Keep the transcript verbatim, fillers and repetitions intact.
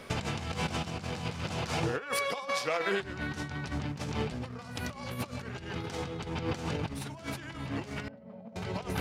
в тот же миг